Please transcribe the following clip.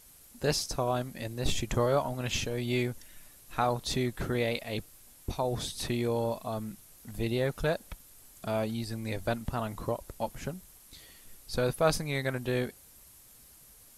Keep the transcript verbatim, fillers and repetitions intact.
This time in this tutorial I'm going to show you how to create a pulse to your um, video clip uh, using the event plan and crop option. So the first thing you're going to do